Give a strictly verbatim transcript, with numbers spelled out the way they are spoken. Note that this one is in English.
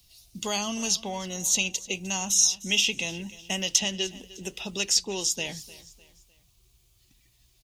Brown was born in Saint Ignace, Michigan, and attended the public schools there.